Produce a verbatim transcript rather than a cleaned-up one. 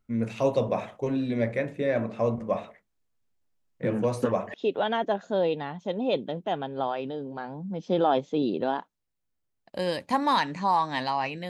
متحوطة ببحر، كل مكان فيها متحوط ببحر، هي في وسط بحر.คิดว่าน่าจะเคยนะฉันเห็นตั้งแต่มันร้อยหนึ่งมั้งไม่ใช่ร้อยสี่ด้วยเออถ้าหมอนทองอ่ะร้อยหนึ่ง